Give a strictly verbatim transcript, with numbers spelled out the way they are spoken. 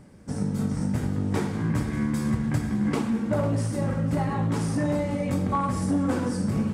Though you stare down the same monster as me.